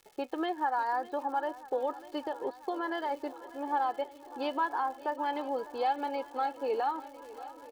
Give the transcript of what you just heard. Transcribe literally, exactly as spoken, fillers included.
Hit में हराया, जो हमारा स्पोर्ट्स टीचर उसको मैंने रैकेट में हरा दिया। ये बात आज तक मैंने भूलती यार, मैंने इतना खेला।